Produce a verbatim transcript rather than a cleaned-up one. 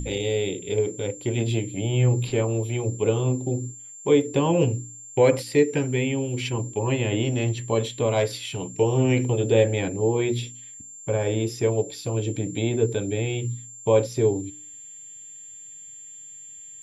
é, é aquele de vinho que é um vinho branco, ou então pode ser também um champanhe aí, né? A gente pode estourar esse champanhe quando der meia-noite, para ir ser uma opção de bebida também. Pode ser o